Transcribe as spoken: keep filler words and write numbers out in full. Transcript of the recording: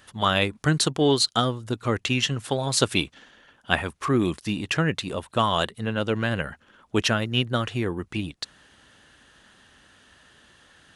my principles of the Cartesian philosophy, I have proved the eternity of God in another manner, which I need not here repeat.